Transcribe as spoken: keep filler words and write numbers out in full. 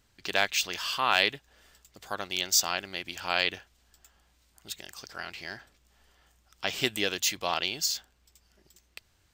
we could actually hide the part on the inside and maybe hide, I'm just going to click around here. I hid the other two bodies.